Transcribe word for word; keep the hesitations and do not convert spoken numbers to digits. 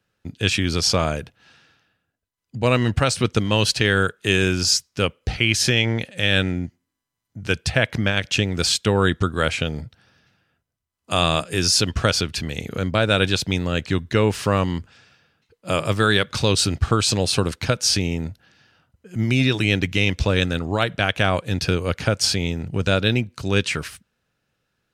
issues aside, what I'm impressed with the most here is the pacing and the tech matching the story progression uh, is impressive to me. And by that, I just mean like you'll go from a, a very up close and personal sort of cutscene immediately into gameplay and then right back out into a cutscene without any glitch or